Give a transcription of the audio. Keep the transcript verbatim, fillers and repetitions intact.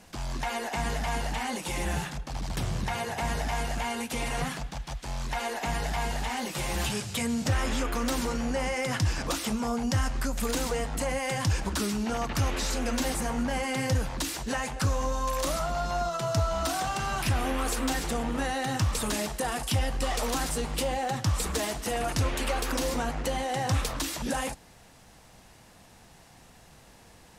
Alligator, alligator, alligator. 危険だよこの胸、わけもなく震えて、僕の好奇心が目覚める Like gold。 顔は目と目、それだけでお預け、全ては時が来るまで Like